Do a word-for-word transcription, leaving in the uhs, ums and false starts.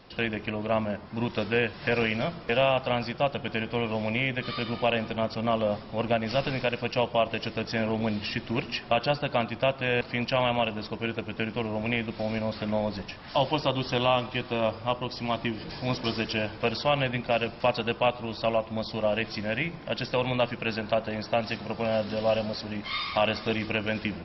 trei de kilograme brută de heroină. Era tranzitată pe teritoriul României de către gruparea internațională organizată, din care făceau parte cetățeni români și turci, această cantitate fiind cea mai mare descoperită pe teritoriul României după o mie nouă sute nouăzeci. Au fost aduse la anchetă aproximativ unsprezece persoane, din care față de patru s-a luat măsura reținerii, acestea urmând a fi prezentate instanței cu propunerea de luare măsurii arestării preventive.